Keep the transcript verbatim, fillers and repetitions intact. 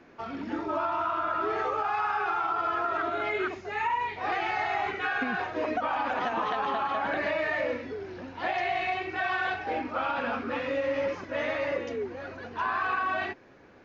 You are, you are, we say, ain't nothing but a heartache, ain't nothing but a mistake. I